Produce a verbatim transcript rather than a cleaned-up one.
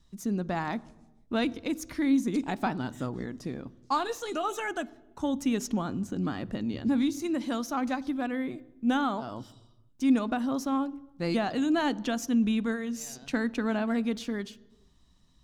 It's in the back. Like, it's crazy. I find that so weird, too. Honestly, those are the cultiest ones, in my opinion. Have you seen the Hillsong documentary? No. Oh. Do you know about Hillsong? They, yeah, isn't that Justin Bieber's yeah. church or whatever? Like a church.